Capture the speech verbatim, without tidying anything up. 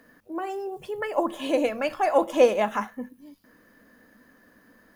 ไม่ พี่ไม่โอเค ไม่ค่อยโอเคอะค่ะ